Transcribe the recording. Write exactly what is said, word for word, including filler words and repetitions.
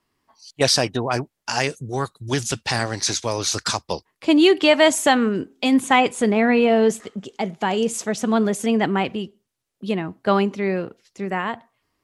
Yes, I do. I, I work with the parents as well as the couple. Can you give us some insight, scenarios, advice for someone listening that might be, you know, going through through that?